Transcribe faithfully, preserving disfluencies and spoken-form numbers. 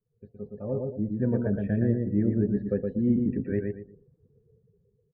сострадал свидетелям окончания периода деспотии и репрессий.